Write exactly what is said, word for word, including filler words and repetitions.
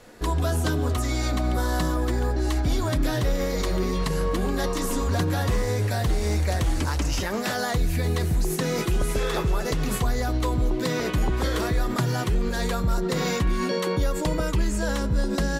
Kupasa mutima uyu iwe kale ungatisula kale kale kale atishangala ifyene fuse kamwale kifwa yako mupebu ayo malavu na yo my baby yafuma kwisa bebe